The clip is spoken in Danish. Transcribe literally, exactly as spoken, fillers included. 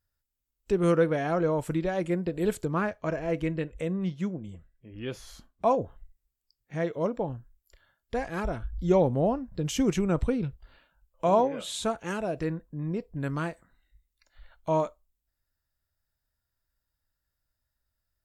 Det behøver du ikke være ærgerlig over, fordi der er igen den ellevte maj, og der er igen den anden juni. Yes. Og her i Aalborg, der er der i år morgen, den syvogtyvende april, og oh, yeah. så er der den nittende maj. Og